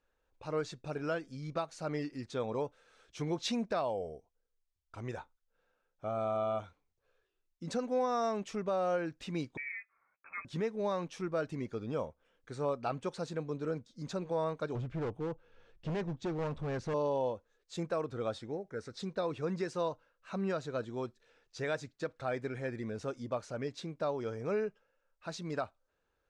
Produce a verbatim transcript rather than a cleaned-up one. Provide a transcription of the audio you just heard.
팔월 십팔일 날 이 박 삼 일 일정으로 중국 칭다오 갑니다. 아, 인천공항 출발팀이 있고 김해공항 출발팀이 있거든요. 그래서 남쪽 사시는 분들은 인천공항까지 오실 필요 없고 김해국제공항 통해서 칭다오로 들어가시고, 그래서 칭다오 현지에서 합류하셔가지고 제가 직접 가이드를 해드리면서 이 박 삼 일 칭다오 여행을 하십니다.